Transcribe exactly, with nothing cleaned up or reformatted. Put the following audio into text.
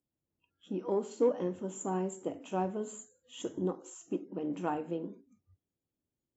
He also emphasized that drivers should not speed when driving.